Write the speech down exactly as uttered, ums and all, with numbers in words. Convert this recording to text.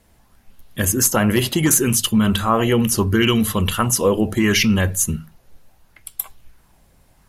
Es ist ein wichtiges Instrumentarium zur Bildung von transeuropäischen Netzen.